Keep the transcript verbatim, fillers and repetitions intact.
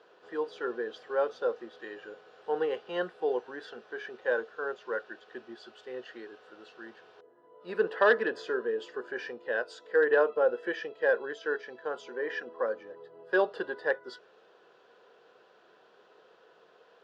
field surveys throughout Southeast Asia, only a handful of recent fishing cat occurrence records could be substantiated for this region. Even targeted surveys for fishing cats, carried out by the Fishing Cat Research and Conservation Project, failed to detect this